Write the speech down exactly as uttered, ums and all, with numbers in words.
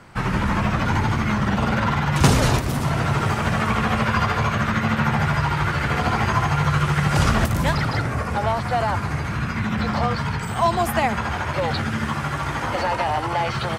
Almost there. Good. Because I got a nice little